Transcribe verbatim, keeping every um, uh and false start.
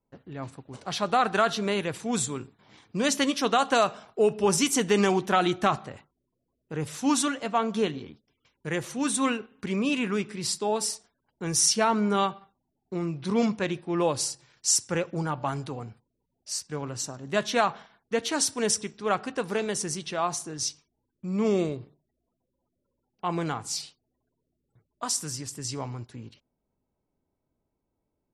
le-au făcut. Așadar, dragii mei, refuzul nu este niciodată o poziție de neutralitate. Refuzul Evangheliei, refuzul primirii lui Hristos înseamnă un drum periculos spre un abandon, spre o lăsare. De aceea, de aceea spune Scriptura, câtă vreme se zice astăzi, nu amânați. Astăzi este ziua mântuirii.